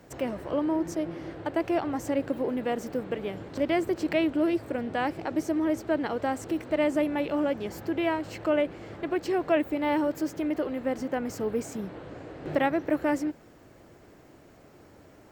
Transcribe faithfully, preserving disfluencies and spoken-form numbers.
v Olomouci a také o Masarykovu univerzitu v Brně. Lidé zde čekají v dlouhých frontách, aby se mohli zeptat na otázky, které zajímají ohledně studia, školy nebo čehokoliv jiného, co s těmito univerzitami souvisí. Právě procházím